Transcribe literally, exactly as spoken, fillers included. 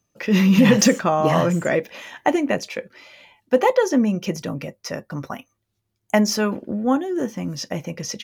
you yes. know, to call yes. and gripe. I think that's true. But that doesn't mean kids don't get to complain. And so one of the things I think a situation